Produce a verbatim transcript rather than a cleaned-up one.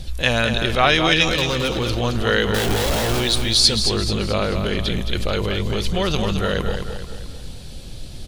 And evaluating a limit with one variable will always be simpler than evaluating, evaluating with more than one variable.